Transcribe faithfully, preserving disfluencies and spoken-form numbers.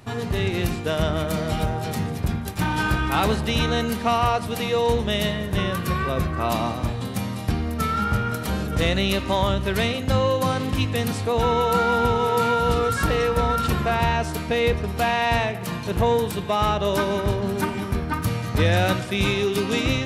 The day is done. I was dealing cards with the old men in the club car. Penny a point, there ain't no one keeping score. Say, won't you pass the paper bag that holds the bottle? Yeah, and feel the wheel.